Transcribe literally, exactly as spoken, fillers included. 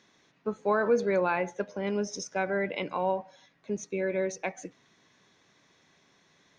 Before it was realized, the plan was discovered and all conspirators executed.